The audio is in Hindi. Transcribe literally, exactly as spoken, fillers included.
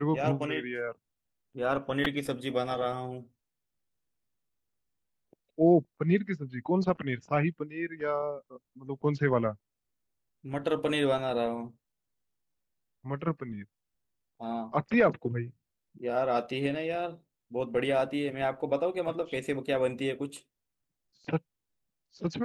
मेरे को यार भूख लग पनीर रही है यार। यार पनीर की सब्जी बना रहा हूँ। ओ, पनीर की सब्जी? कौन सा पनीर? शाही पनीर या अ, मतलब कौन से वाला? मटर पनीर बना रहा हूँ। मटर पनीर? हाँ। आती है आपको भाई? यार आती है ना यार। बहुत बढ़िया आती है। मैं आपको बताऊँ क्या मतलब अच्छा। कैसे क्या बनती है कुछ। सच? सच